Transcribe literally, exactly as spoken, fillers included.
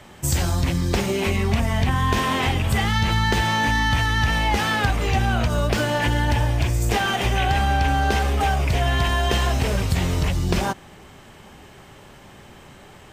Someday when I die, I'll be over, starting over, never to